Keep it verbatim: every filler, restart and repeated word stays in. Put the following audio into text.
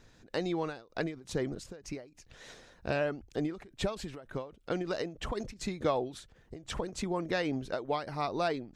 anyone else, any other team. That's thirty-eight. Um, and you look at Chelsea's record, only letting twenty-two goals in twenty-one games at White Hart Lane.